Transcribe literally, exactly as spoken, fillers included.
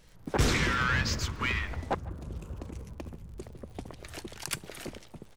Terrorists win.